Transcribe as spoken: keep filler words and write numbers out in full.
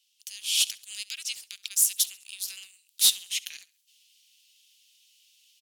też taką najbardziej chyba klasyczną i uznaną książkę.